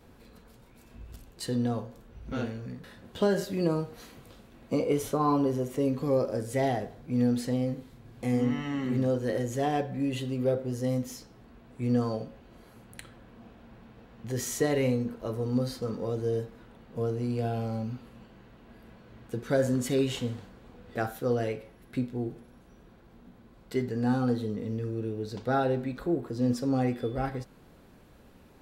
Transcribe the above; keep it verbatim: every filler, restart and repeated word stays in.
to know. Right. You know what I mean? Plus, you know, in Islam there's a thing called azab, you know what I'm saying? And, mm. you know, the azab usually represents, you know, the setting of a Muslim or the, or the, um, the presentation. I feel like people did the knowledge and, and knew what it was about, it'd be cool, because then somebody could rock it.